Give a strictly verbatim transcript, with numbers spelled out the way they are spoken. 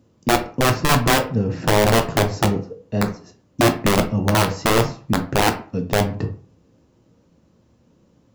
It also bought the former castle, as it being a while since rebuilt again.